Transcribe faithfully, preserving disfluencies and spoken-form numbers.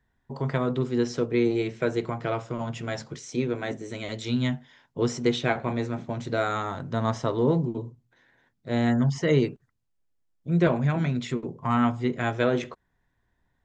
com aquela dúvida sobre fazer com aquela fonte mais cursiva, mais desenhadinha, ou se deixar com a mesma fonte da, da nossa logo, é, não sei. Então, realmente, o- a, ve- a vela de